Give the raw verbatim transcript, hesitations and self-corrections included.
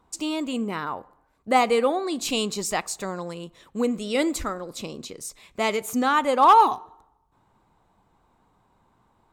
understanding now that it only changes externally when the internal changes, that it's not at all